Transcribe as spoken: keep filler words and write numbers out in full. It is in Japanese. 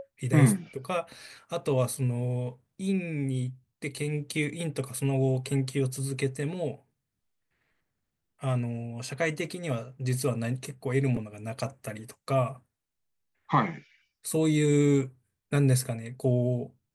美大生うん。とか、あとはその、院に行って研究、院とかその後研究を続けても、あの、社会的には実は何、結構得るものがなかったりとか、はい。そういう、なんですかね、こう、